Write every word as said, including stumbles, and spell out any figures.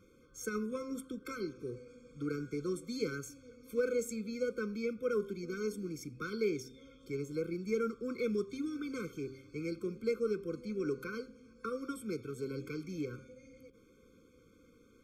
San Juan Ustucalco, durante dos días, fue recibida también por autoridades municipales, quienes le rindieron un emotivo homenaje en el complejo deportivo local a unos metros de la alcaldía.